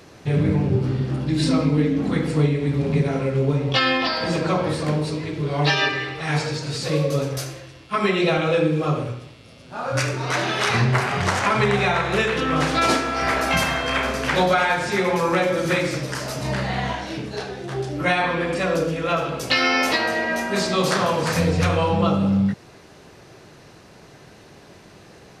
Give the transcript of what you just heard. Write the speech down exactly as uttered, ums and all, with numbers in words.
And we're going to do something really quick for you. We're going to get out of the way. There's a couple songs some people already asked us to sing, but how many got a living mother? How many got a living mother? Go by and see her on a regular basis. Grab them and tell them you love them. This little song says, "Hello, Mother."